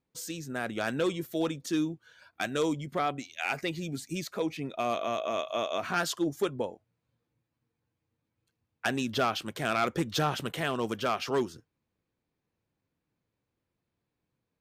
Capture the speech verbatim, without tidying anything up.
season out of you. I know you're forty-two. I know you probably, I think he was, he's coaching a, a, a, a high school football. I need Josh McCown. I'd have picked Josh McCown over Josh Rosen.